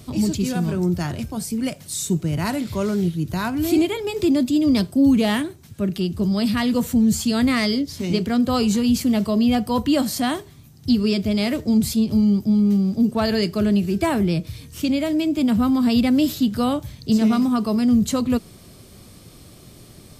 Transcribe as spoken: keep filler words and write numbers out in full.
Eso muchísimo. Te iba a preguntar, ¿es posible superar el colon irritable? Generalmente no tiene una cura, porque como es algo funcional, sí. de pronto hoy yo hice una comida copiosa y voy a tener un, un, un, un cuadro de colon irritable. Generalmente nos vamos a ir a México y sí. nos vamos a comer un choclo